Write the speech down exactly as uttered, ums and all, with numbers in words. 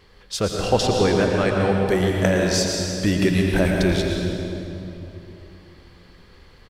So possibly that may not be as big an impact as